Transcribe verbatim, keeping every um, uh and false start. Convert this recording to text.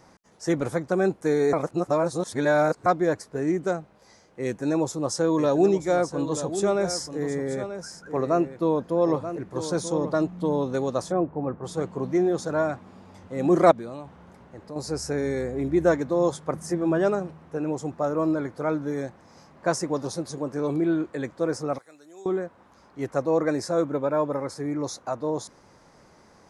Sí, perfectamente. Rápida, expedita. Eh, tenemos una cédula eh, tenemos única una cédula con dos opciones, única, con dos opciones eh, por lo tanto todo lo, tanto, el proceso tanto de votación como el proceso de escrutinio será eh, muy rápido, ¿no? Entonces eh, invita a que todos participen mañana. Tenemos un padrón electoral de casi cuatrocientos cincuenta y dos mil electores en la región de Ñuble y está todo organizado y preparado para recibirlos a todos.